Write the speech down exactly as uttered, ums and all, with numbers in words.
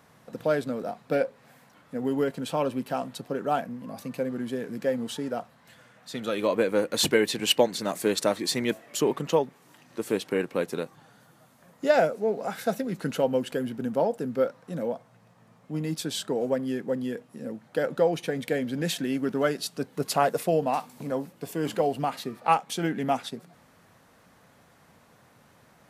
The players know that, but you know, we're working as hard as we can to put it right, and you know, I think anybody who's here at the game will see that. Seems like you got a bit of a, a spirited response in that first half. It seemed you sort of controlled the first period of play today. Yeah, well, I think we've controlled most games we've been involved in, but you know, we need to score when you when you you know goals change games. In this league, with the way it's the, the tight the format, you know, the first goal's massive, absolutely massive.